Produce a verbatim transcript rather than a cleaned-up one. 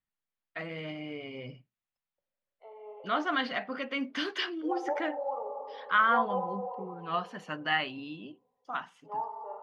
É... Nossa, mas é porque tem tanta O amor música. puro. O Ah, o amor amor puro. Nossa, essa daí, clássica. Nossa.